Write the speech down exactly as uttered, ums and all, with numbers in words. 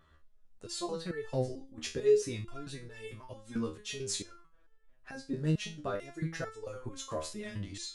The solitary hole, which bears the imposing name of Villa Vicencio, has been mentioned by every traveller who has crossed the Andes.